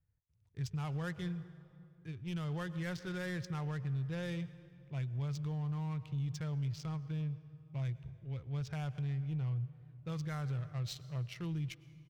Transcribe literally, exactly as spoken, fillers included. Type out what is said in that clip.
It's not working. It, you know, it worked yesterday. It's not working today. Like, what's going on? Can you tell me something? Like, what what's happening? You know, those guys are are, are truly